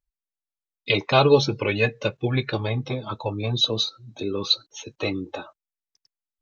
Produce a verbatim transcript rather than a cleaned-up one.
El cargo se proyecta públicamente a comienzos de los setenta.